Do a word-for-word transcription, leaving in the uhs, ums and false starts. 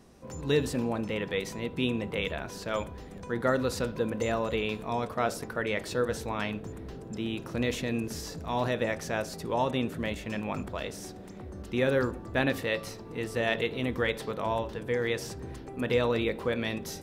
lives in one database, and it being the data. So regardless of the modality, all across the cardiac service line, the clinicians all have access to all the information in one place. The other benefit is that it integrates with all of the various modality equipment